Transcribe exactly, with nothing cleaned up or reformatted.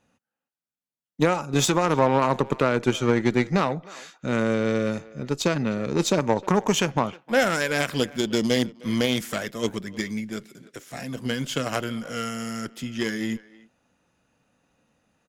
Ja, dus er waren wel een aantal partijen tussen waar ik denk, nou, uh, dat, zijn, uh, dat zijn wel knokkers, zeg maar. Nou ja, en eigenlijk de, de main, main feit ook, want ik denk niet dat weinig mensen hadden uh, T J